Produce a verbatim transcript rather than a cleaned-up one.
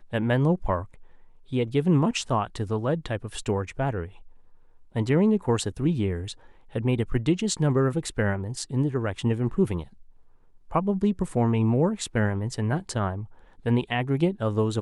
At Menlo Park, he had given much thought to the lead type of storage battery, and during the course of three years had made a prodigious number of experiments in the direction of improving it, probably performing more experiments in that time than the aggregate of those of